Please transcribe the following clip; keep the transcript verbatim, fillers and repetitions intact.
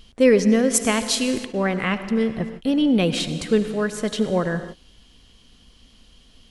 There is no statute or enactment of any nation to enforce such an order.